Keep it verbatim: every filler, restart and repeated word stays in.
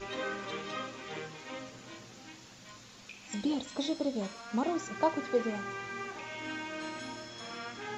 сбер скажи привет маруся как у тебя дела